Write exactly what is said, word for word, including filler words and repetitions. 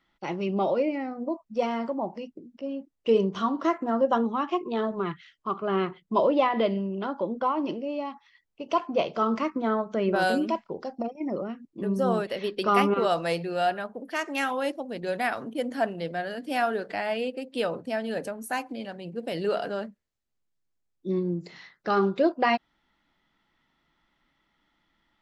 Tại vì mỗi quốc gia có một cái cái truyền thống khác nhau, cái văn hóa khác nhau mà, hoặc là mỗi gia đình nó cũng có những cái cái cách dạy con khác nhau tùy vào tính Vâng, cách của các bé nữa. Ừ. đúng rồi, tại vì tính cách Còn của mấy đứa nó cũng khác nhau ấy, không phải đứa nào cũng thiên thần để mà nó theo được cái cái kiểu theo như ở trong sách, nên là mình cứ phải lựa thôi. ừ, còn trước đây